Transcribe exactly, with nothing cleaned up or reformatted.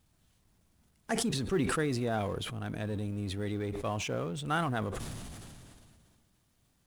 I keep some pretty crazy hours when I'm editing these Radio eight Ball shows, and I don't have a